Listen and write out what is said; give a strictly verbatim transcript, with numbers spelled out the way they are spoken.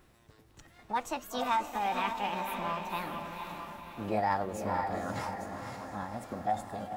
What tips do you have for an actor in a small town? Get out of the small town. Alright, that's the best tip.